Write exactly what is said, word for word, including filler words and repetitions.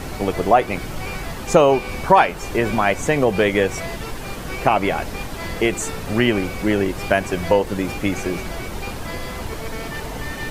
the Liquid Lightning. So price is my single biggest caveat. It's really, really expensive, both of these pieces.